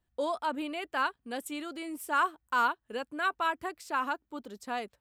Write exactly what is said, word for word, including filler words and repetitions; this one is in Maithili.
ओ अभिनेता नसीरुद्दीन शाह आ रत्ना पाठक शाहक पुत्र छथि।